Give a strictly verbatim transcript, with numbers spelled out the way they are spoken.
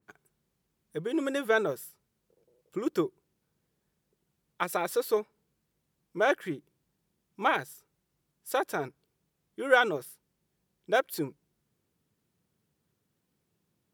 Ebinom ne Venus, Pluto, asase so, Mercury, Mars, Saturn, Uranus, Neptune.